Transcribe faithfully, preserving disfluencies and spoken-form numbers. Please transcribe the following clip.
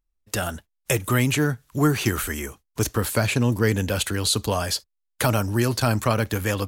done. At Grainger, we're here for you with professional-grade industrial supplies. Count on real-time product availability